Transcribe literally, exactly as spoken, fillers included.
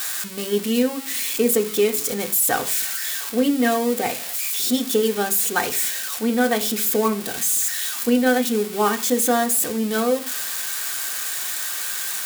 made you is a gift in itself. We know that He gave us life. We know that He formed us. We know that He watches us. We know